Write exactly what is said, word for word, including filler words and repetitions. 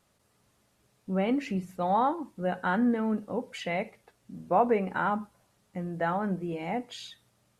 When she saw the unknown object bobbing up and down the edge